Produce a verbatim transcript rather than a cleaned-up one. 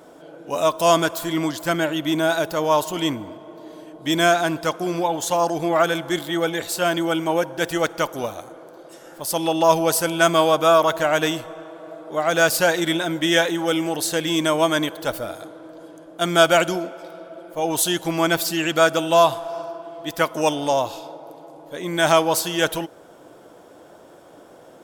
وأقامت في المجتمع بناء تواصل، بناء تقوم أوصاره على البر والإحسان والمودة والتقوى. فصلى الله وسلم وبارك عليه وعلى سائر الأنبياء والمرسلين ومن اقتفى. أما بعد، فأوصيكم ونفسي عباد الله بتقوى الله، فإنها وصية